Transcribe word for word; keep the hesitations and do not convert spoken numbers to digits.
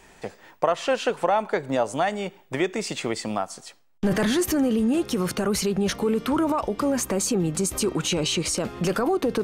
прошедших в рамках Дня знаний две тысячи восемнадцать. На торжественной линейке во второй средней школе Турова около ста семидесяти учащихся. Для кого-то это